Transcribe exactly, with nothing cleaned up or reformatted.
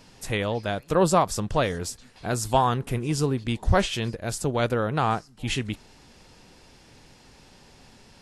tale that throws off some players, as Vaughn can easily be questioned as to whether or not he should be